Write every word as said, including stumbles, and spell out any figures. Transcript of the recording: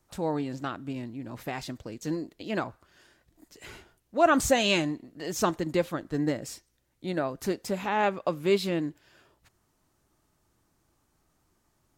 Torians not being, you know, fashion plates. And, you know, what I'm saying is something different than this. You know, to, to have a vision